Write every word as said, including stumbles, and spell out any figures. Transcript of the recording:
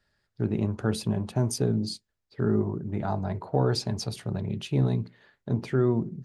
through the in-person intensives, through the online course, Ancestral Lineage Healing, and through